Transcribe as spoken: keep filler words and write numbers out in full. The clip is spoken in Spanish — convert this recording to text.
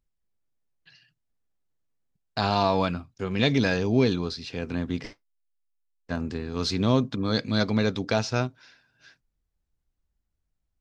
Ah, bueno, pero mirá que la devuelvo si llega a tener picante. O si no, te- me voy, me voy a comer a tu casa.